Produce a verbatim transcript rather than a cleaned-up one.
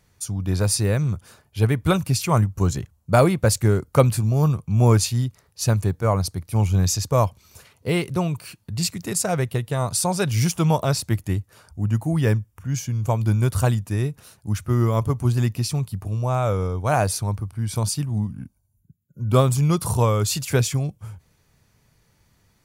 ou des A C M, j'avais plein de questions à lui poser. Bah oui, parce que comme tout le monde, moi aussi, ça me fait peur l'inspection jeunesse et sport. Et donc, discuter de ça avec quelqu'un sans être justement inspecté, où du coup, il y a plus une forme de neutralité, où je peux un peu poser les questions qui pour moi, euh, voilà, sont un peu plus sensibles, ou dans une autre euh, situation,